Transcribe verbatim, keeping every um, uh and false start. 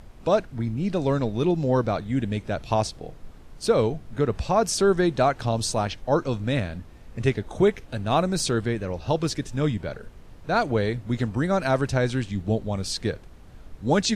But we need to learn a little more about you to make that possible. So go to podsurvey dot com slash art of man and take a quick anonymous survey that will help us get to know you better. That way we can bring on advertisers you won't want to skip. Once you